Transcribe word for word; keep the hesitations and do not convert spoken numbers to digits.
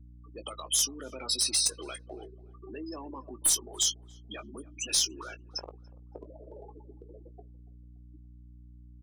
ja tagab suurepärase sissetuleku. Leia oma kutsumus ja mõtle suurelt.